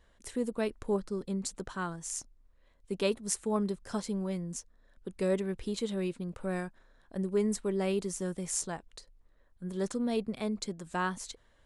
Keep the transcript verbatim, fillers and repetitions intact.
through the great portal into the palace. The gate was formed of cutting winds, but Gerda repeated her evening prayer, and the winds were laid as though they slept, and the little maiden entered the vast